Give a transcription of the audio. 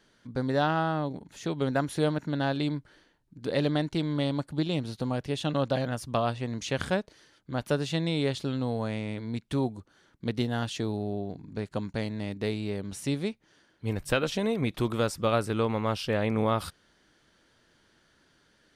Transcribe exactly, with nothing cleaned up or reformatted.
במידה, שוב, במידה מסוימת מנהלים אלמנטים מקבילים. זאת אומרת, יש לנו עדיין הסברה שנמשכת, מהצד השני יש לנו מיתוג מדינה שהוא בקמפיין די מסיבי. מן הצד השני, מיתוג והסברה זה לא ממש היינו אח.